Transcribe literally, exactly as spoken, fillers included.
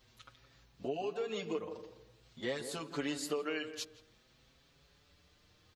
모든 입으로 예수 그리스도를